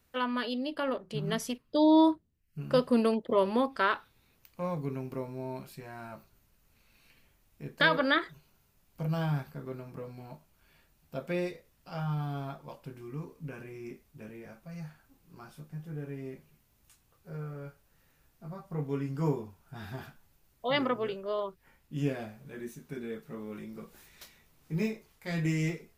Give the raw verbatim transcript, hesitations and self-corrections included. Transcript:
selama ini kalau Mhm, dinas itu ke mhm. Gunung Bromo, Kak. Oh, Gunung Bromo, siap. Kak Itu pernah? pernah ke Gunung Bromo. Tapi eh, waktu dulu dari dari apa ya? Masuknya tuh dari eh, apa? Probolinggo. Oh, yang Dari Pro- Probolinggo. iya, dari situ dari Probolinggo. Ini kayak di